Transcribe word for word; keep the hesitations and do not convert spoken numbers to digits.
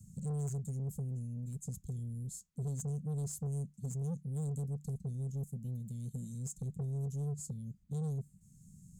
and he's a game fan, likes his players, but he's not really smart, he's not really good with technology for being a guy who is technology, so, you know,